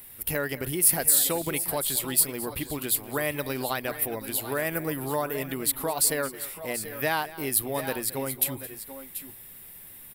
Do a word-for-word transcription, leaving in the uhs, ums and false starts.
Kerrigan, but he's had so many clutches recently where people just randomly line up for him, just randomly run into his crosshair, and that is one that is going to